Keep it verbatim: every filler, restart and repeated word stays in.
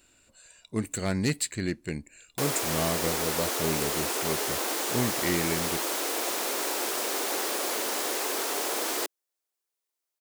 und Granitklippen und magere, wackelige Schritte und elende